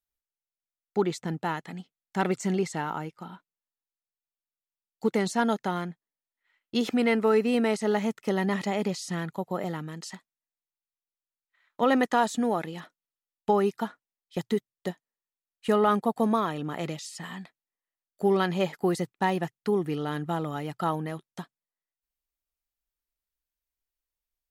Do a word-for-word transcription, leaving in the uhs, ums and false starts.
Pudistan päätäni. Tarvitsen lisää aikaa. Kuten sanotaan, ihminen voi viimeisellä hetkellä nähdä edessään koko elämänsä. Olemme taas nuoria, poika ja tyttö, jolla on koko maailma edessään. Kullan hehkuiset päivät tulvillaan valoa ja kauneutta.